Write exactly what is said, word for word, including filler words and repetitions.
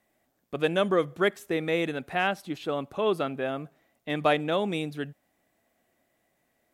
But the number of bricks they made in the past you shall impose on them, and by no means reduce.